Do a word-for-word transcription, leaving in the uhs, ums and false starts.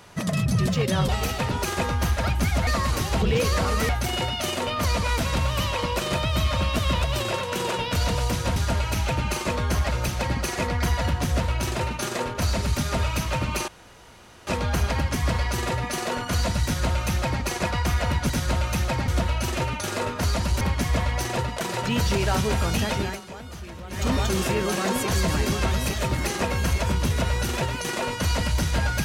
D J Rahul Bule D J Rahul contact line two two zero one six nine.